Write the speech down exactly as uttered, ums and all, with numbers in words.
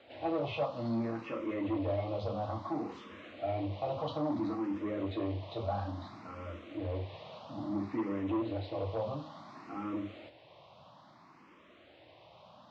I have a shot and uh, shot the engine down as a matter of course. Um, and of course they're all designed to be able to, to land, uh, you know, with fewer engines, that's not a problem. Um,